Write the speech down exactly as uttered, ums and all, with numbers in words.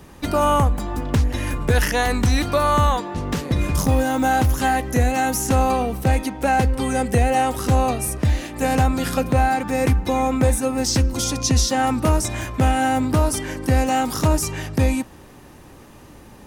بام بخندی بام خویم افخد دلم صاف اگه بد بودم دلم خواست دلم میخواد بر بری بام بزا بشه گوش چشم باز من باز دلم خواست بگی